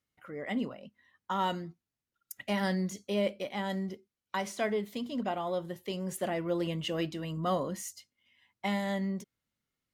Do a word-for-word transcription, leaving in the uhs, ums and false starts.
career anyway. Um, and it, and I started thinking about all of the things that I really enjoy doing most. And